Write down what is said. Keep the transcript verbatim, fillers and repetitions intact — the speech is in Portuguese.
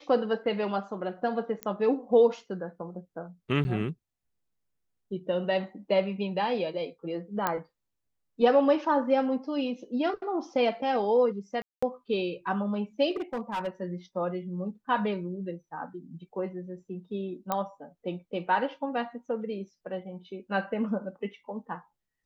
quando você vê uma assombração, você só vê o rosto da assombração. Uhum. Né? Então deve, deve vir daí, olha aí, curiosidade. E a mamãe fazia muito isso. E eu não sei até hoje se é porque a mamãe sempre contava essas histórias muito cabeludas, sabe? De coisas assim que, nossa, tem que ter várias conversas sobre isso pra gente, na semana, pra te contar.